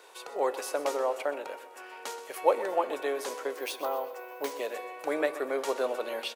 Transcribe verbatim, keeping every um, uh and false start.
or to some other alternative. If what you're wanting to do is improve your smile, we get it. We make removable dental veneers.